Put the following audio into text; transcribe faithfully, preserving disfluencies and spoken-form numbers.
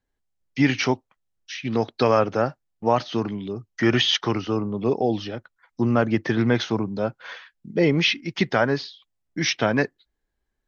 Birçok noktalarda V A R zorunluluğu, görüş skoru zorunluluğu olacak. Bunlar getirilmek zorunda. Neymiş? İki tane, üç tane